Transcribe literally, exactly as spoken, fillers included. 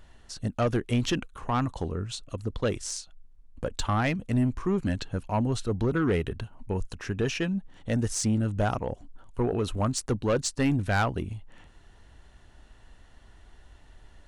and other ancient chroniclers of the place. But time and improvement have almost obliterated both the tradition and the scene of battle for what was once the blood-stained valley